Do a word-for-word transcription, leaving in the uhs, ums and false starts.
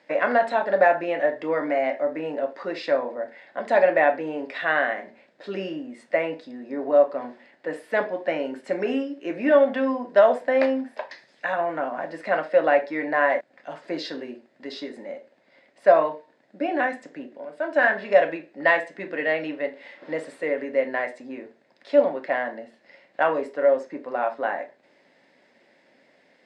I'm not talking about being a doormat or being a pushover. I'm talking about being kind. Please, thank you, you're welcome. The simple things. To me, if you don't do those things, I don't know. I just kind of feel like you're not officially the shiznit. So be nice to people. And sometimes you got to be nice to people that ain't even necessarily that nice to you. Kill them with kindness. It always throws people off like,